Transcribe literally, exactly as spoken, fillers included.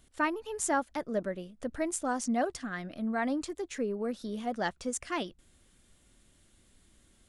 Finding himself at liberty, the prince lost no time in running to the tree where he had left his kite.